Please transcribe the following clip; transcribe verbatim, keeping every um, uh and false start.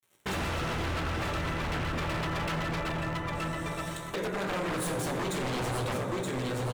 События, меня зовут, события, меня зовут.